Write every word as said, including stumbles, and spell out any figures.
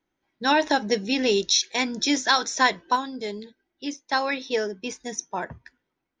North of the village and just outside Poundon is Tower Hill Business Park.